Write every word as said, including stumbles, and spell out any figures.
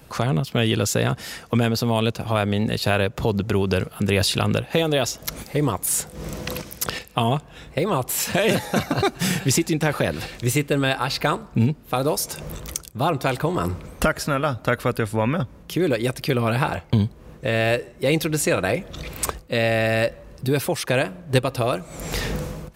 rockstjärna som jag gillar att säga. Och med mig som vanligt har jag min kära poddbroder Andreas Kjellander. Hej Andreas! Hej Mats! Ja. Hej Mats! Hej! Vi sitter inte här själv. Vi sitter med Ashkan mm. Fardost. Varmt välkommen! Tack snälla, tack för att jag får vara med. Kul, jättekul att ha dig här. Mm. Eh, jag introducerar dig. Eh, du är forskare, debattör.